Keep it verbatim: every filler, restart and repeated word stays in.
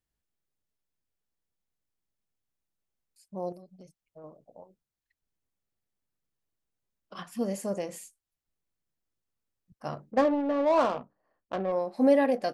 そうなんですよ。あ、そうです、そうです。か、旦那は、あの、褒められた